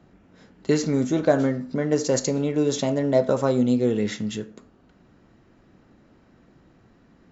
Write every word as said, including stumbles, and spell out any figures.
This mutual commitment is testimony to the strength and depth of our unique relationship.